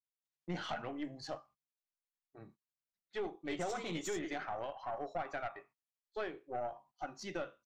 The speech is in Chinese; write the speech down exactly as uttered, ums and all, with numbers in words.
你很容易误测。嗯，就每条问题你就已经好和好和坏在那边。所以我很记得